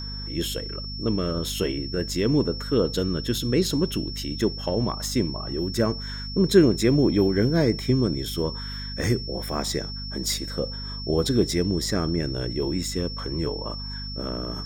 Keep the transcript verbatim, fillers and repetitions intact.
比水了。那么水的节目的特征呢，就是没什么主题，就跑马、信马由缰。那么这种节目有人爱听吗？你说，哎，我发现很奇特，我这个节目下面呢有一些朋友啊，呃，